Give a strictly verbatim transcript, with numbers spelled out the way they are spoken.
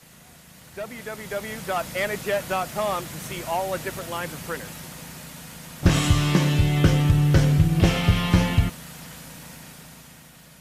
w w w dot anajet dot com to see all the different lines of printers.